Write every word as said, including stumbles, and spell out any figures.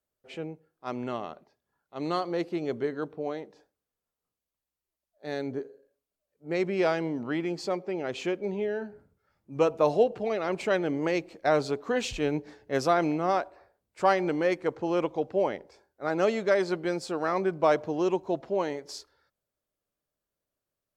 I'm not. I'm not making a bigger point. And maybe I'm reading something I shouldn't hear. But the whole point I'm trying to make as a Christian is I'm not trying to make a political point. And I know you guys have been surrounded by political points